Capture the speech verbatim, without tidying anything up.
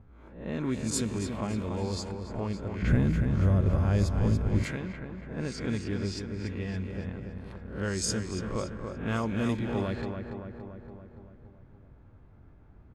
And we can simply find the lowest point of the trend and draw to the highest point of the trend, and it's going to give us the Gann fan. Very simply put. Now, many people like to